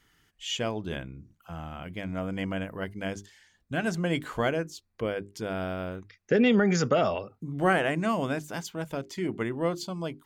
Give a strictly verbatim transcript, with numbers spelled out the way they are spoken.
Sheldon, uh, again, another name I didn't recognize. Not as many credits, but uh, that name rings a bell. Right, I know. That's that's what I thought too. But he wrote some like